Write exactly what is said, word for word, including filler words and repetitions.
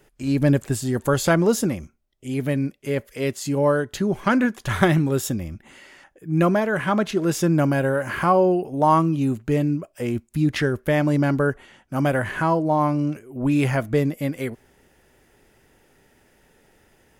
even if this is your first time listening, even if it's your two hundredth time listening, no matter how much you listen, no matter how long you've been a future family member, no matter how long we have been in a